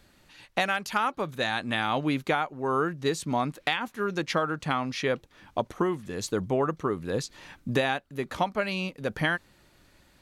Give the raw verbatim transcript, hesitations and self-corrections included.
And on top of that now, we've got word this month, after the Charter Township approved this, their board approved this, that the company, the parent